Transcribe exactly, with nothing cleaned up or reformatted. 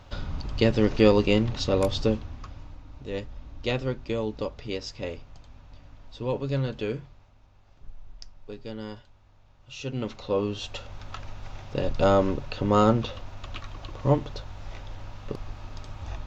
Gather a girl again, because I lost it. There. gather a girl dot P S K. So what we're gonna do, we're gonna, I shouldn't have closed that um, command prompt.